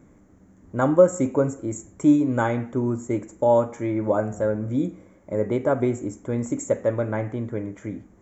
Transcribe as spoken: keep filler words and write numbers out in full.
number sequence is T nine two six four three one seven V and the database is twenty six September nineteen twenty three